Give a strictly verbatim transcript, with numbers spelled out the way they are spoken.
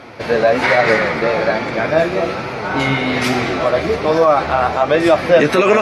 De la isla de, de Gran Canaria y por aquí todo a, a, a medio hacer.